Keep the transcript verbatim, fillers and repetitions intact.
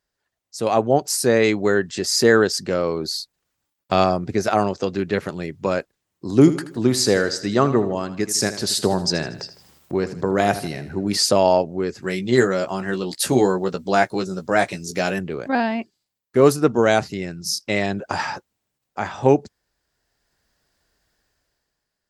So I won't say where Jacaerys goes, um, because I don't know if they'll do differently, but Luke Lucerys, the younger one, gets sent to Storm's End with Baratheon, who we saw with Rhaenyra on her little tour where the Blackwoods and the Brackens got into it. Right. Goes to the Baratheons, and uh, I hope